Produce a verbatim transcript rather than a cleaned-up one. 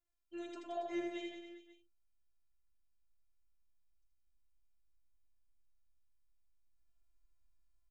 Muito bom, Vivi.